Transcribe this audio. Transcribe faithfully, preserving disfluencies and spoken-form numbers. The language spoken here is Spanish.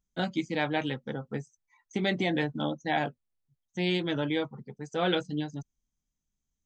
no quisiera hablarle, pero pues sí me entiendes, ¿no? O sea, sí me dolió porque pues todos los años nos